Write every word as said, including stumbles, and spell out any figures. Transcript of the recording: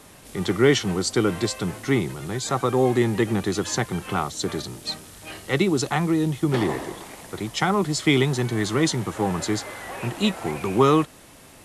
Integration was still a distant dream, and they suffered all the indignities of second-class citizens. Eddie was angry and humiliated, but he channeled his feelings into his racing performances and equaled the world